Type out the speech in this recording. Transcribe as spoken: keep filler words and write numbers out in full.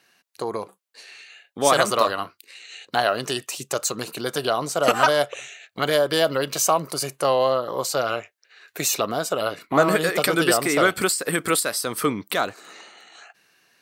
då och då. Vad senaste dagarna. Nej, jag har inte hittat så mycket, lite grann sådär. Men, det, men det, det är ändå intressant att sitta och, och så här, pyssla med sådär. Man men hur, kan du beskriva hur, process, hur processen funkar?